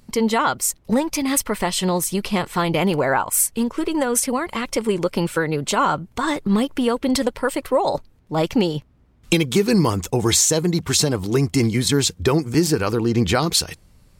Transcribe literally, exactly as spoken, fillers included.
LinkedIn Jobs. LinkedIn has professionals you can't find anywhere else, including those who aren't actively looking for a new job, but might be open to the perfect role, like me. In a given month, over seventy percent of LinkedIn users don't visit other leading job sites.